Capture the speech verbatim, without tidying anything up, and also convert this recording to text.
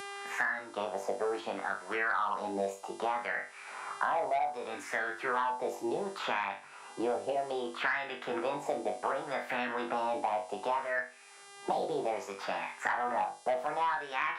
Sun gave us a version of We're All in This Together. I loved it, and so throughout this new chat, you'll hear me trying to convince him to bring the family band back together. Maybe there's a chance, I don't know. But for now, the action